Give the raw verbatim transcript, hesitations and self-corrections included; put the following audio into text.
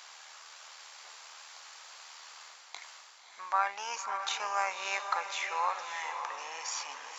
болезнь человека черная плесень.